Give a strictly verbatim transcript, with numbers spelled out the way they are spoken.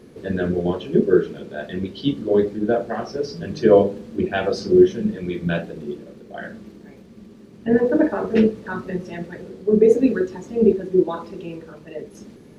and then we'll launch a new version of that. And we keep going through that process until we have a solution and we've met the need of the buyer. Right. And then from a confidence, confidence standpoint, we're basically we're testing because we want to gain confidence